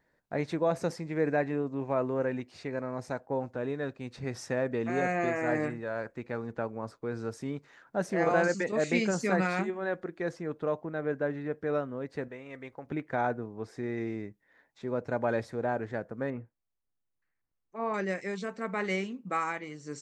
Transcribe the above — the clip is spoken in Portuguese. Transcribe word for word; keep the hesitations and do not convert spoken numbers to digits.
A gente gosta assim de verdade do, do valor ali que chega na nossa conta ali, né? Do que a gente recebe ali, apesar É, de já ter que aguentar algumas coisas assim. Assim, o é horário é ossos bem, do é bem ofício, né? cansativo, né? Porque assim, eu troco, na verdade, o dia pela noite, é bem, é bem complicado. Você chegou a trabalhar esse horário já também? Olha, eu já trabalhei em bares,